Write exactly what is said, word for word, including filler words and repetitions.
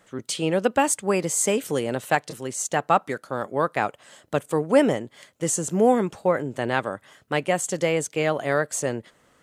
routine are the best way to safely and effectively step up your current workout. But for women, this is more important than ever. My guest today is Gail Erickson.